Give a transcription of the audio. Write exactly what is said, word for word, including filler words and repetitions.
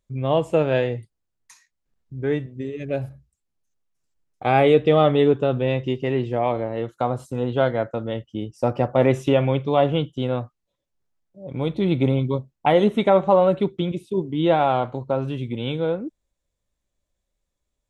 Nossa, velho. Doideira. Aí eu tenho um amigo também aqui que ele joga. Eu ficava assistindo ele jogar também aqui. Só que aparecia muito argentino, muitos gringos. Aí ele ficava falando que o ping subia por causa dos gringos.